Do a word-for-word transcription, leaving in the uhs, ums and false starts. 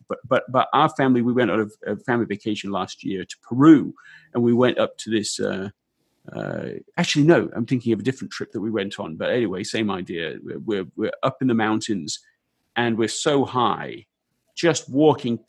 But but but our family, we went on a, a family vacation last year to Peru, and we went up to this. Uh, uh, actually, no, I'm thinking of a different trip that we went on. But anyway, same idea. We're we're, we're up in the mountains, and we're so high. Just walking